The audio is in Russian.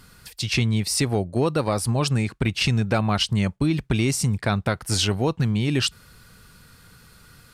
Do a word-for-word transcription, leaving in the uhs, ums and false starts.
В течение всего года возможны их причины: домашняя пыль, плесень, контакт с животными или что